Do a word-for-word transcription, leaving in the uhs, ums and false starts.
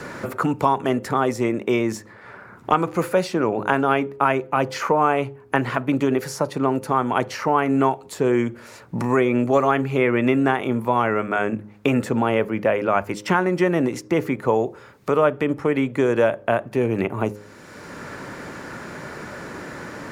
Compartmentizing is, I'm a professional and I, I, I try and have been doing it for such a long time. I try not to bring what I'm hearing in that environment into my everyday life. It's challenging and it's difficult, but I've been pretty good at, at doing it. I